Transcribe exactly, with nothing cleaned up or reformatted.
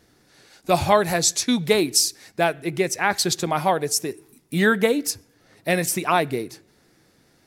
The heart has two gates that it gets access to my heart. It's the ear gate and it's the eye gate.